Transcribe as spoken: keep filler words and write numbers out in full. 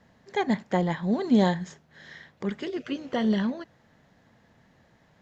Pintan hasta las uñas. ¿Por qué le pintan las uñas?